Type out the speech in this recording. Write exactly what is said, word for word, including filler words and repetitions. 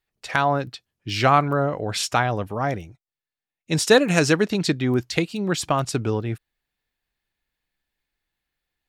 talent, genre, or style of writing. Instead, it has everything to do with taking responsibility